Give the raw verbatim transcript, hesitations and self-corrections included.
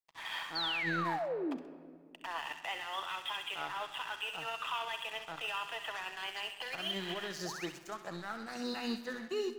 Um, uh, and I'll, I'll talk to you. Uh, I'll, t- I'll give you a call. I get into uh, the office around nine, nine thirty. I mean, what is this big drunk? I'm around nine, nine thirty.